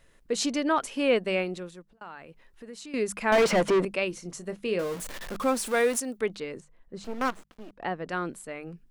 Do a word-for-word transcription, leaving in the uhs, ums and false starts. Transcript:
But she did not hear the angel's reply, for the shoes carried her through the gate into the fields, across roads and bridges, and she must keep ever dancing.